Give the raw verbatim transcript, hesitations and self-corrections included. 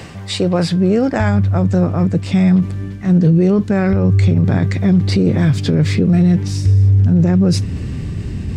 She was wheeled out of the, of the camp, and the wheelbarrow came back empty after a few minutes, and that was